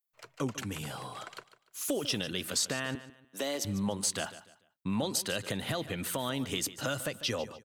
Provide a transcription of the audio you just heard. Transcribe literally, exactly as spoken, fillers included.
Oatmeal. Fortunately for Stan, there's Monster. Monster can help him find his perfect job.